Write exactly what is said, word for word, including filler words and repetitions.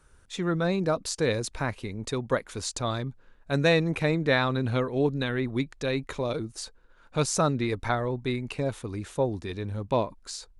She remained upstairs packing till breakfast time, and then came down in her ordinary weekday clothes, her Sunday apparel being carefully folded in her box.